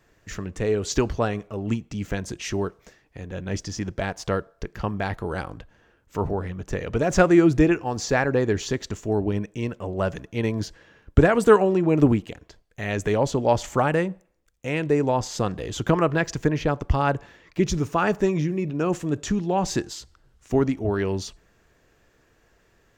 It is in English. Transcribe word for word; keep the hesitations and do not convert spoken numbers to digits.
from Mateo still playing elite defense at short, and uh, nice to see the bat start to come back around for Jorge Mateo. But that's how the O's did it on Saturday, their six to four win in eleven innings. But that was their only win of the weekend, as they also lost Friday and they lost Sunday. So coming up next to finish out the pod, get you the five things you need to know from the two losses for the Orioles.